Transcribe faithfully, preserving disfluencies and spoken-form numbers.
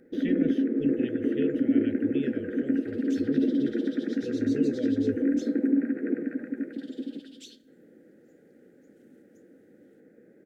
Les seves contribucions a l'anatomia dels ossos i músculs són molt valuoses.